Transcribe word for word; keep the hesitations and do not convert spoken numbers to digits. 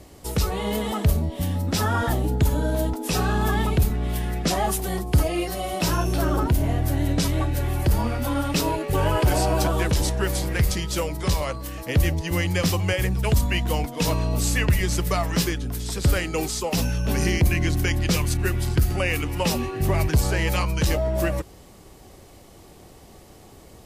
On God, and if you ain't never met him, don't speak on God. I'm serious about religion, this just ain't no song. I hear niggas making up scriptures and playing them long. You're probably saying I'm the hypocrite.